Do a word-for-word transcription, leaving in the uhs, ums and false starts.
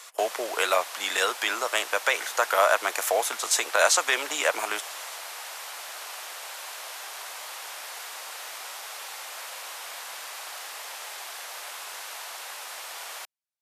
sprogbrug eller blive lavet billeder rent verbalt, der gør, at man kan forestille sig ting, der er så væmmelige, at man har lyst.